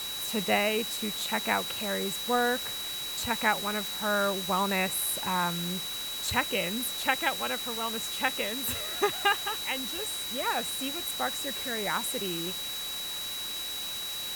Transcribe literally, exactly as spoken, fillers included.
today to check out Carrie's work, check out one of her wellness um, check-ins, check out one of her wellness check-ins, and just, yeah, see what sparks your curiosity.